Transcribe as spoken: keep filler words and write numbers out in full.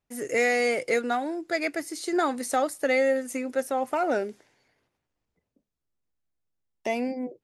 É, eu não peguei pra assistir, não. Vi só os trailers, assim, o pessoal falando. Tem.